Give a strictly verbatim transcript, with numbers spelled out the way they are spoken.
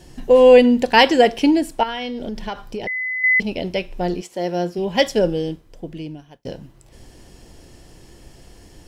und reite seit Kindesbeinen und habe die Technik entdeckt, weil ich selber so Halswirbelprobleme hatte.